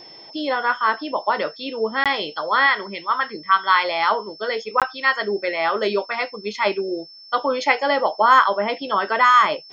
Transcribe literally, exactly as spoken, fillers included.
พี่แล้วนะคะพี่บอกว่าเดี๋ยวพี่ดูให้แต่ว่าหนูเห็นว่ามันถึงไทม์ไลน์แล้วหนูก็เลยคิดว่าพี่น่าจะดูไปแล้วเลยยกไปให้คุณวิชัยดูแล้วคุณวิชัยก็เลยบอกว่าเอาไปให้พี่น้อยก็ได้